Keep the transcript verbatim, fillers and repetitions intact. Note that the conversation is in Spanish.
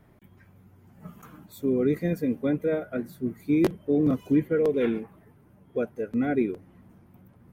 Su origen se encuentra al surgir un acuífero del Cuaternario.